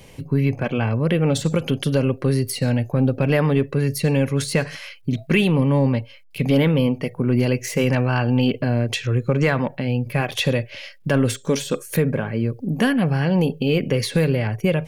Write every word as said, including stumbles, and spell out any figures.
di cui vi parlavo arrivano soprattutto dall'opposizione. Quando parliamo di opposizione in Russia, il primo nome che viene in mente è quello di Alexei Navalny, eh, ce lo ricordiamo, è in carcere dallo scorso febbraio. Da Navalny e dai suoi alleati era